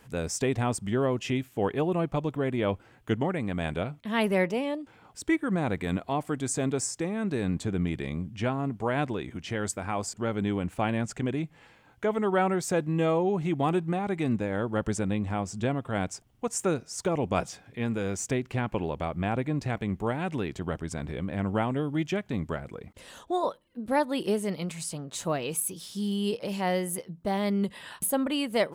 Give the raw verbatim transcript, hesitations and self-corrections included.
the State House Bureau Chief for Illinois Public Radio. Good morning, Amanda. Hi there, Dan. Speaker Madigan offered to send a stand-in to the meeting, John Bradley, who chairs the House Revenue and Finance Committee. Governor Rauner said no, he wanted Madigan there, representing House Democrats. What's the scuttlebutt in the state capitol about Madigan tapping Bradley to represent him and Rauner rejecting Bradley? Well, Bradley is an interesting choice. He has been somebody that